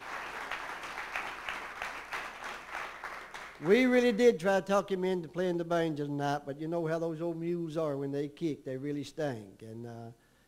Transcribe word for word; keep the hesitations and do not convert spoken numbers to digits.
We really did try to talk him into playing the banjo tonight, but you know how those old mules are when they kick. They really stink. And uh,